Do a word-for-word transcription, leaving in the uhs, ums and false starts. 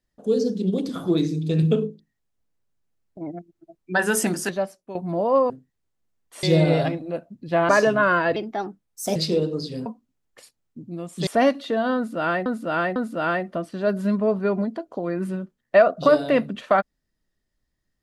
Coisa de muita coisa, entendeu? Mas assim, você já se formou? Você Já, ainda já trabalha na sim, área? Então, sete anos já. Não sei, sete anos, ai, anos, ai, anos, ai, então você já desenvolveu muita coisa. É quanto Já tempo de faculdade?